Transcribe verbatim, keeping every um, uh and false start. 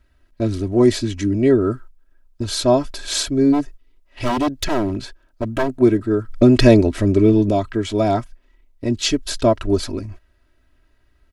As the voices drew nearer, the soft, smooth, hated tones of Doc Whittaker untangled from the little doctor's laugh, and Chip stopped whistling.